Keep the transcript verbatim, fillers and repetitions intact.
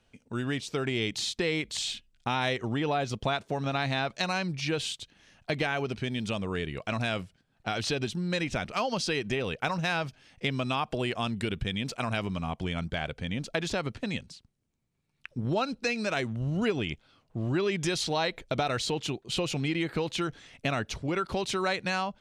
We reached thirty-eight states. I realize the platform that I have, and I'm just a guy with opinions on the radio. I don't have, I've said this many times. I almost say it daily. I don't have a monopoly on good opinions. I don't have a monopoly on bad opinions. I just have opinions. One thing that I really, really dislike about our social social media culture and our Twitter culture right now